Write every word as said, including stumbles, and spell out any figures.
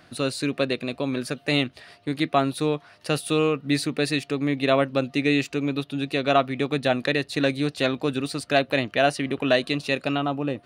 सौ अस्सी रुपये देखने को मिल सकते हैं, क्योंकि पाँच सौ छः सौ बीस रुपये से स्टॉक में गिरावट बनती गई स्टॉक में। दोस्तों जो कि अगर आप वीडियो को जानकारी अच्छी लगी हो चैनल को जरूर सब्सक्राइब करें, प्यारा से वीडियो को लाइक एंड शेयर करना ना भूलें।